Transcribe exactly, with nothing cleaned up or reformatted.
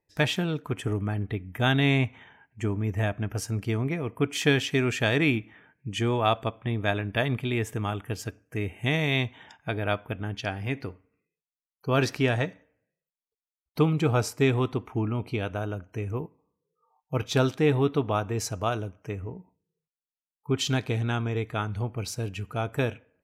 Special कुछ romantic गाने जो उम्मीद है आपने पसंद किए होंगे, और कुछ शेर व शायरी जो आप अपनी वैलेंटाइन के लिए इस्तेमाल कर सकते हैं अगर आप करना चाहें तो। तो अर्ज़ किया है, तुम जो हंसते हो तो फूलों की अदा लगते हो, और चलते हो तो बादे सबा लगते हो। कुछ न कहना मेरे कांधों पर सर झुकाकर,